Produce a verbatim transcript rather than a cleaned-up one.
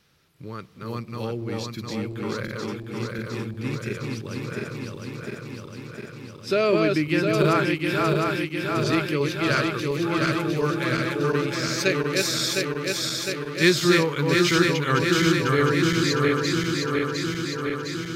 Want, want not always to digress in details like that. So we begin tonight, Ezekiel chapter forty-four and forty-six. Israel and the church are two very